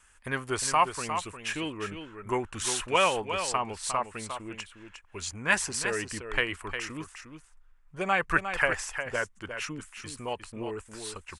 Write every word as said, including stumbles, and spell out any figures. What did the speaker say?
And if the and sufferings, if the sufferings of children, of children go to go swell, to swell the sum of sufferings, sufferings which was necessary, necessary to pay for, pay truth, for truth, then I protest, then I protest that the that truth, truth is not worth such a